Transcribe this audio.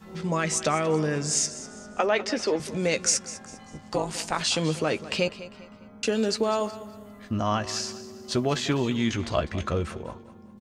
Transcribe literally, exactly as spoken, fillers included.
My style is, I like to sort of mix goth fashion with like kink as well. Nice. So what's your usual type you go for?